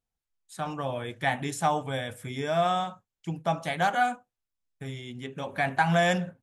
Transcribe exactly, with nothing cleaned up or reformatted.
Xong rồi càng đi sâu về phía trung tâm trái đất á thì nhiệt độ càng tăng lên.